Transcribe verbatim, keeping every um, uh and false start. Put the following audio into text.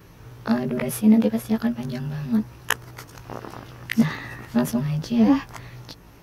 uh, durasi nanti pasti akan panjang banget. Nah, langsung aja